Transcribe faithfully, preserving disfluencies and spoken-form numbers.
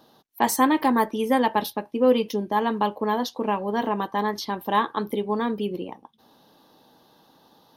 Façana que matisa la perspectiva horitzontal amb balconades corregudes rematant el xamfrà amb tribuna envidriada.